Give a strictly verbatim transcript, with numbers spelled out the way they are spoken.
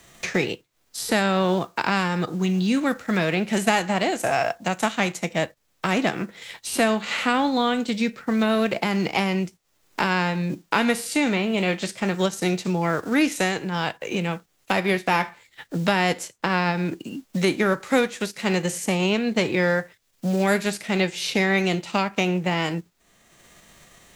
treat. So um, when you were promoting, because that that is a that's a high ticket item. So how long did you promote? And and um, I'm assuming, you know, just kind of listening to more recent, not, you know, five years back, but um, that your approach was kind of the same, that you're more just kind of sharing and talking then.